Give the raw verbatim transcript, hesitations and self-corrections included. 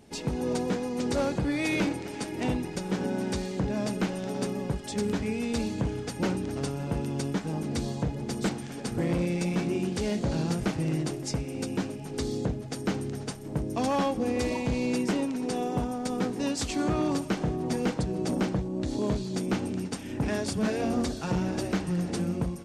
Well, I will do